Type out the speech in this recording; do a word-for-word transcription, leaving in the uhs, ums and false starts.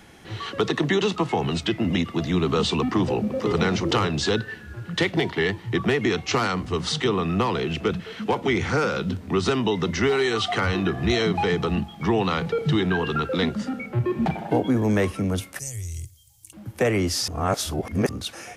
But the computer's performance didn't meet with universal approval. The Financial Times said, technically, it may be a triumph of skill and knowledge, but what we heard resembled the dreariest kind of neo-Webern drawn out to inordinate length. What we were making was very, very